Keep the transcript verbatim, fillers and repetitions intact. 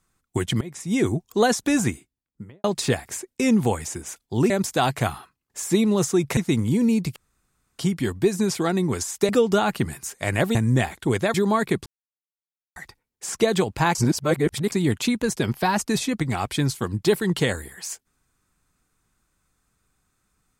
which makes you less busy. Mail checks, invoices, stamps dot com. Seamlessly everything you need to keep your business running with Stengel documents and every connect with every marketplace. Schedule packages by to your cheapest and fastest shipping options from different carriers.